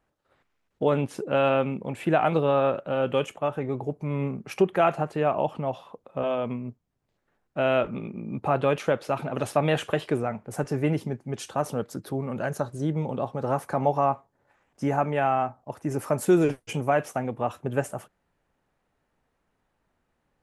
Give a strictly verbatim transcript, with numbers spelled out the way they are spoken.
und, ähm, und viele andere äh, deutschsprachige Gruppen. Stuttgart hatte ja auch noch ähm, äh, ein paar Deutschrap-Sachen, aber das war mehr Sprechgesang. Das hatte wenig mit, mit Straßenrap zu tun. Und eins acht sieben und auch mit Raf Camora, die haben ja auch diese französischen Vibes reingebracht mit Westafrika.